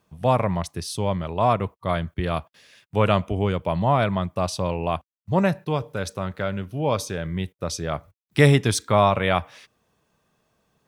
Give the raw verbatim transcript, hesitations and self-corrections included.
varmasti Suomen laadukkaimpia, voidaan puhua jopa maailman tasolla. Monet tuotteista on käynyt vuosien mittaisia kehityskaaria.